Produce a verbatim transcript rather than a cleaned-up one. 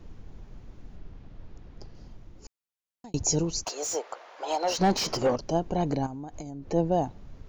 Знаете русский язык? Мне нужна четвертая программа эн тэ вэ.